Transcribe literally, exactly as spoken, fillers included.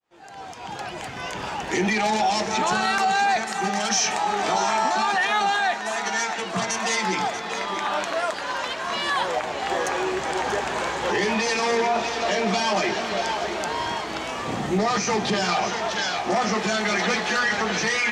Indian off the turn, Gorsh. Indianola and Valley. Marshalltown. Marshalltown got a good carry from James.